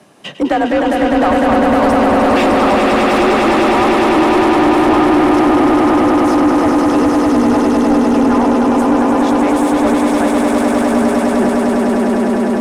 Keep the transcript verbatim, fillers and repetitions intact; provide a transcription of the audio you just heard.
In deiner beruflichen Laufbahn